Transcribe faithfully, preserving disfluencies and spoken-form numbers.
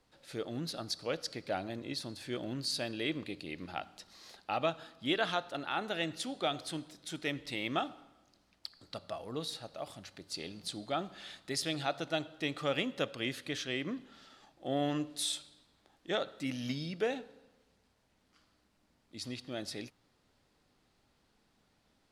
für uns ans Kreuz gegangen ist und für uns sein Leben gegeben hat. Aber jeder hat einen anderen Zugang zu, zu dem Thema. Und der Paulus hat auch einen speziellen Zugang. Deswegen hat er dann den Korintherbrief geschrieben. Und ja, die Liebe ist nicht nur ein seltenes